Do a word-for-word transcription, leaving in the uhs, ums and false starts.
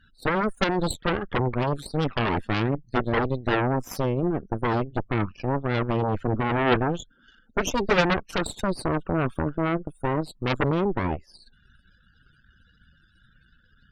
Far thunderstruck and grievously horrified, did Lady Gaunt see at the vague departure of Irene from her orders, but she dare not trust herself to offer her the first motherly embrace.